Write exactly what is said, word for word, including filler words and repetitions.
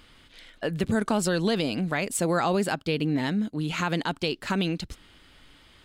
The protocols are living, right? So we're always updating them. We have an update coming to